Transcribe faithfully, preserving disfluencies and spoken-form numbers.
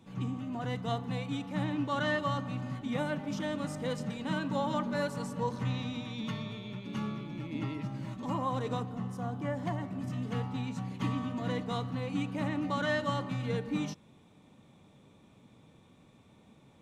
Իմ արեգակն էիք են բարևակիր, երբ իշեմս քեզ լինեմ որպեսս փոխրիր, արեգակ անցակ է հետնիցի հետիր, իմ արեգակն էիք են բարևակիր, երբ իշ